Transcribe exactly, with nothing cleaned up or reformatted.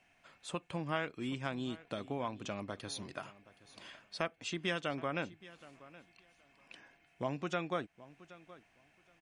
소통할 의향이 있다고 왕 부장은 밝혔습니다. 시비하 장관은 왕 부장과